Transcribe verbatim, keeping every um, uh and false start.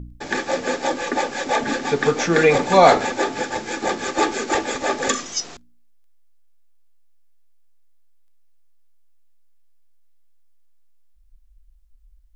the protruding plug.